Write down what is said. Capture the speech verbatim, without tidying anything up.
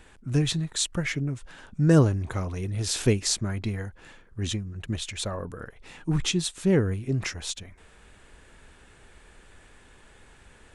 "There's an expression of melancholy in his face, my dear," resumed Mister Sowerberry, "which is very interesting."